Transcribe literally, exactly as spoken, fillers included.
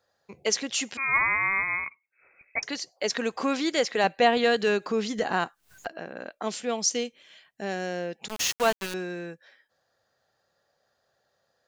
Est-ce que tu peux... Est-ce que, est-ce que le Covid, est-ce que la période euh, Covid a euh, influencé euh, ton choix de...